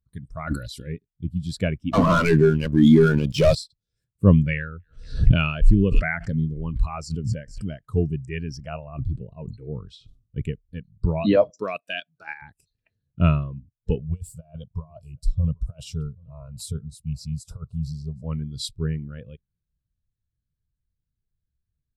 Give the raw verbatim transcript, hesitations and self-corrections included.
in progress, right? Like you just got to keep monitoring every year and adjust from there. Uh, if you look back, I mean, the one positive that that COVID did is it got a lot of people outdoors. Like it, it brought yep. brought that back. Um, but with that, it brought a ton of pressure on certain species. Turkeys is the one in the spring, right? Like